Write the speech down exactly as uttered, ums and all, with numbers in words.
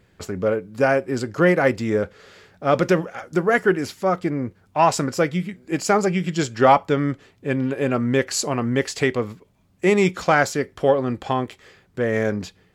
But that is a great idea. Uh, but the the record is fucking awesome. It's like you. Could, it sounds like you could just drop them in in a mix on a mixtape of any classic Portland punk band,